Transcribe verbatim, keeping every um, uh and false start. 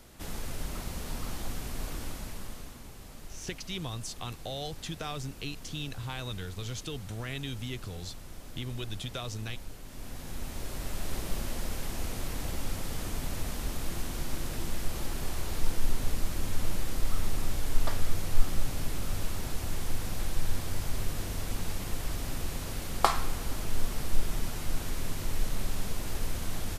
sixty months on all two thousand eighteen Highlanders. Those are still brand new vehicles, even with the two thousand nineteen.